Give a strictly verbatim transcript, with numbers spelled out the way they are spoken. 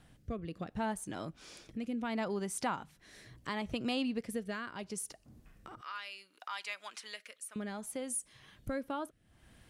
probably quite personal, and they can find out all this stuff. And I think maybe because of that, I just I I don't want to look at someone else's profiles.